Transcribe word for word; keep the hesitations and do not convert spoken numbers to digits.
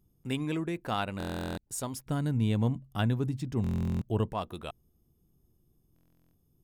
നിങ്ങളുടെ കാറിന് സംസ്ഥാന നിയമം അനുവദിച്ചിട്ടുണ്ടെന്ന് ഉറപ്പാക്കുക.